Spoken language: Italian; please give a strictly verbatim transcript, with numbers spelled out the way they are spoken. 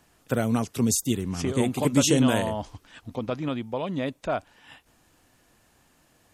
tra un altro mestiere, immagino. Sì, che, un, che contadino, vicenda è? Un contadino di Bolognetta